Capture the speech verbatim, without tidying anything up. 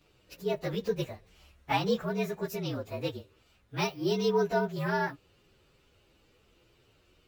किया तभी तो दिखा। पैनिक होने से कुछ नहीं होता है। देखिए मैं ये नहीं बोलता हूँ कि हाँ